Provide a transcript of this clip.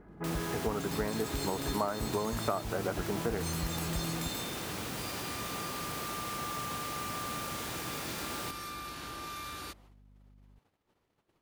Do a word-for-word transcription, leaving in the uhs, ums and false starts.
is one of the grandest, most mind-blowing thoughts I've ever considered.